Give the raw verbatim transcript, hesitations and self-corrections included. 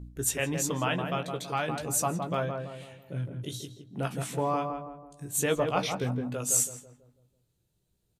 bisher nicht so meine, war total interessant, weil äh, ich nach wie vor sehr überrascht bin, dass